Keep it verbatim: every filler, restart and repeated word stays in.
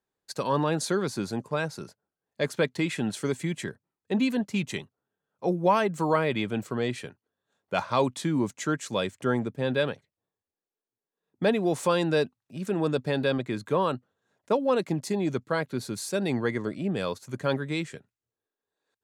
to online services and classes, expectations for the future, and even teaching. A wide variety of information. The how-to of church life during the pandemic. Many will find that even when the pandemic is gone, they'll want to continue the practice of sending regular emails to the congregation.